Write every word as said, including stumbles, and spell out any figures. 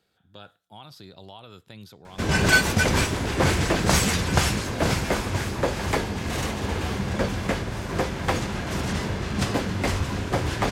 But honestly, a lot of the things that were on the